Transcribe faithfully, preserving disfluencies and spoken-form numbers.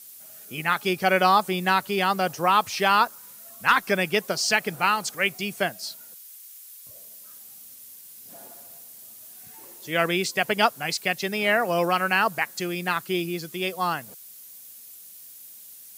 Inaki cut it off. Inaki on the drop shot. Not going to get the second bounce. Great defense. C R B stepping up. Nice catch in the air. Low runner now. Back to Inaki. He's at the eight line.